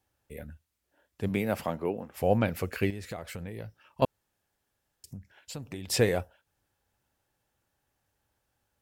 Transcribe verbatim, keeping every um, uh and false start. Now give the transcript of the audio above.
Det mener Frank Aaen, formand for Kritiske Aktionærer, og som deltager